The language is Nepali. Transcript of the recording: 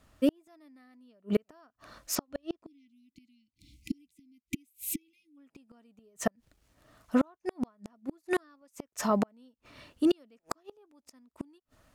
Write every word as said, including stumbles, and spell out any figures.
धेरैजना नानीहरूले त सबै कुरा रटेर परीक्षामा त्यसैलाई उल्टी गरिदिएछन्। रट्नुभन्दा बुझ्नु आवश्यक छ भने यिनीहरूले कहिले बुझ्छन् कुनी?